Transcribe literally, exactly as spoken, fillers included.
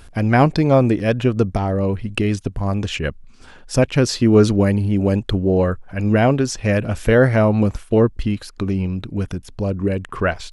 And mounting on the edge of the barrow, he gazed upon the ship, such as he was when he went to war, and round his head a fair helm with four peaks gleamed with its blood-red crest.